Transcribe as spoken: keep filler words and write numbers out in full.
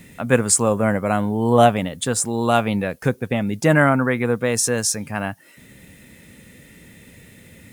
a bit of a slow learner, but I'm loving it. Just loving to cook the family dinner on a regular basis and kind of